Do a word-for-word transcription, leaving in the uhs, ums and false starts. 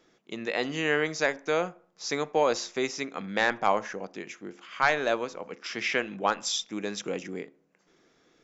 In the engineering sector, Singapore is facing a manpower shortage with high levels of attrition once students graduate.